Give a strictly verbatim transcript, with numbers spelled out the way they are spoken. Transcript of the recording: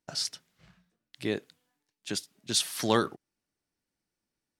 Get just just flirt